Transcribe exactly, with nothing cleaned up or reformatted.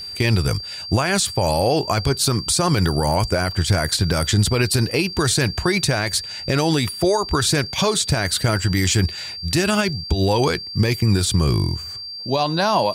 into them. Last fall, I put some some into Roth after-tax deductions, but it's an eight percent pre-tax and only four percent post-tax contribution. Did I blow it making this move? Well, no.